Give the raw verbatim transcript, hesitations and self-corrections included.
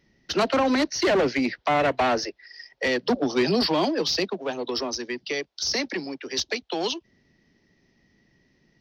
Naturalmente, se ela vir para a base é, do governo João, eu sei que o governador João Azevedo, que é sempre muito respeitoso,